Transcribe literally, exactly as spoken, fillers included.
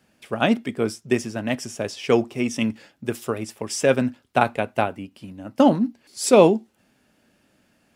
right? Because this is an exercise showcasing the phrase for seven, taka, tadi, kina, tom. So